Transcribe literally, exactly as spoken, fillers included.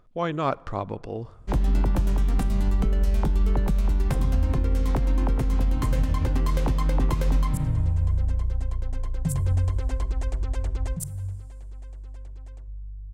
Why not probable?